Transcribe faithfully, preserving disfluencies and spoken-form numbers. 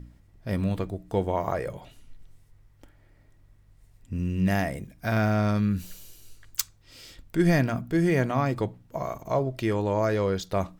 Ei muuta kuin kovaa ajoa. Näin. Ähm, pyhien, pyhien aiko, aukioloajoista